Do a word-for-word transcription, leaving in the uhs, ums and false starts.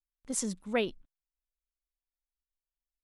This is great.